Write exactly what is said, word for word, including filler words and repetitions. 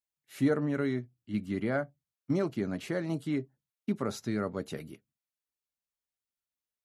Фермеры, егеря, мелкие начальники и простые работяги.